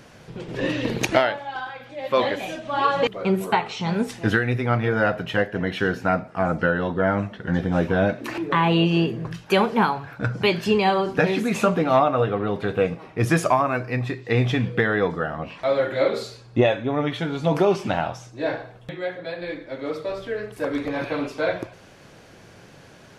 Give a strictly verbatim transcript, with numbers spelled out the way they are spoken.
Alright, focus. Inspections. Is there anything on here that I have to check to make sure it's not on a burial ground or anything like that? I don't know, but you know, that should be something on a, like a realtor thing. Is this on an ancient, ancient burial ground? Are there ghosts? Yeah, you want to make sure there's no ghosts in the house. Yeah. Do you recommend a, a Ghostbuster that we can have come inspect?